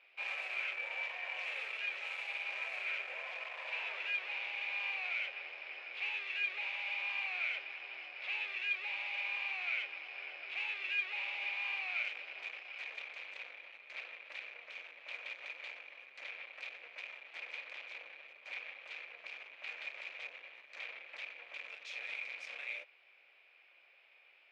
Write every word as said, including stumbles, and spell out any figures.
The chains may